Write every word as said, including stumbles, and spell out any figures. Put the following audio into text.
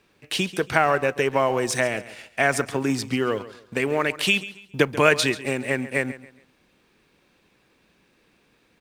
keep the power that they've always had as a police bureau. They want to keep the budget and and and